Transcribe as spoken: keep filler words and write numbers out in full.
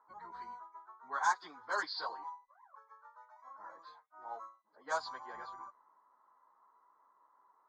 Goofy. We're acting very silly. Alright. Well, yes, Mickey, I guess we can...